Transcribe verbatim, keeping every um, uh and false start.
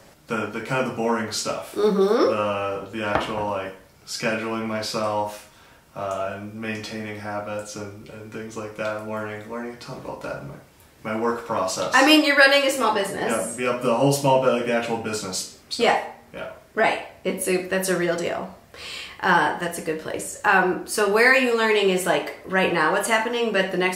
the, the kind of the boring stuff. Mm-hmm. The, the actual like scheduling myself, uh, and maintaining habits and, and things like that. I'm learning, learning a ton about that in my, my work process. I mean, you're running a small business. Yeah, yep, the whole small, like the actual business stuff. Yeah. Yeah. Right. It's a, that's a real deal. Uh, that's a good place. Um, so where are you learning is like right now what's happening, but the next